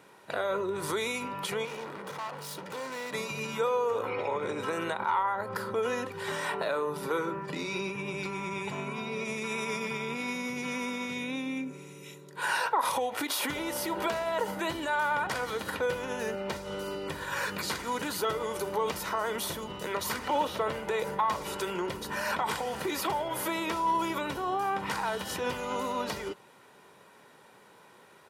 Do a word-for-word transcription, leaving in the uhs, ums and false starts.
Every dream possibility, you're more than I could ever be. I hope he treats you better than I ever could, 'cause you deserve the world time suit and a simple Sunday afternoons. I hope he's home for you even though I had to lose you.